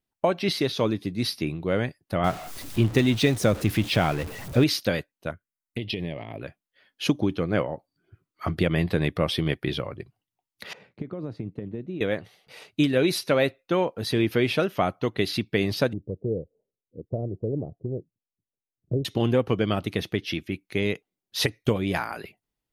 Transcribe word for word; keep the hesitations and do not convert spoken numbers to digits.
Oggi si è soliti distinguere tra intelligenza artificiale ristretta e generale, su cui tornerò ampiamente nei prossimi episodi. Che cosa si intende dire? Il ristretto si riferisce al fatto che si pensa di poter, tramite le macchine, rispondere a problematiche specifiche settoriali.